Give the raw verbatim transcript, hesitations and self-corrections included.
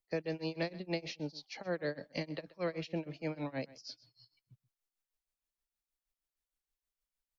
in the United Nations Charter and Declaration of Human Rights.